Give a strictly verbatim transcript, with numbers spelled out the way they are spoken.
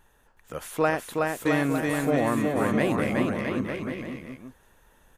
The flat, flat, thin form remaining